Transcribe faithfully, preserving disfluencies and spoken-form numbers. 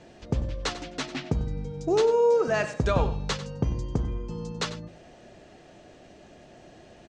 Woo, that's dope.